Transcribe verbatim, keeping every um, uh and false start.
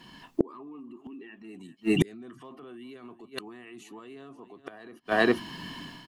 وأول دخول إعدادي، لإن الفترة دي أنا كنت واعي شوية، فكنت عارف عارف